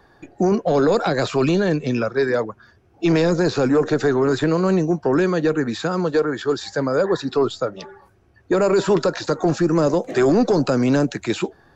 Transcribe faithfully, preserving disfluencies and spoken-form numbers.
un olor a gasolina en, en la red de agua. Inmediatamente salió el jefe de gobierno diciendo, no, no hay ningún problema, ya revisamos, ya revisó el sistema de aguas y todo está bien. Y ahora resulta que está confirmado de un contaminante que es